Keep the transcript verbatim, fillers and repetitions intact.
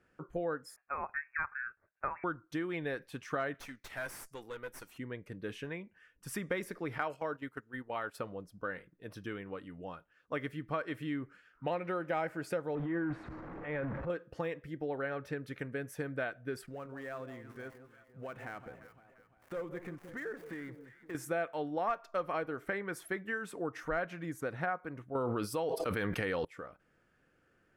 reports were doing it to try to test the limits of human conditioning to see basically how hard you could rewire someone's brain into doing what you want. Like if you put, if you monitor a guy for several years and put plant people around him to convince him that this one reality exists, what happened? So the conspiracy is that a lot of either famous figures or tragedies that happened were a result of M K Ultra.